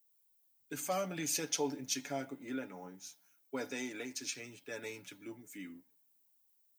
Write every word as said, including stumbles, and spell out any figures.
The family settled in Chicago, Illinois, where they later changed their name to Bloomfield.